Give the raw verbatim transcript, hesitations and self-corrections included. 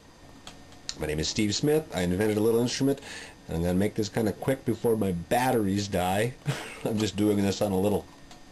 My name is Steve Smith. I invented a little instrument, and I'm going to make this kind of quick before my batteries die. I'm just doing this on a little